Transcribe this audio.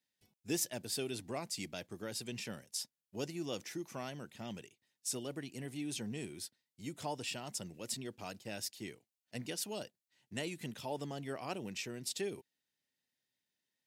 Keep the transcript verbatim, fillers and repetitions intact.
This episode is brought to you by Progressive Insurance. Whether you love true crime or comedy, celebrity interviews or news, you call the shots on what's in your podcast queue. And guess what? Now you can call them on your auto insurance too.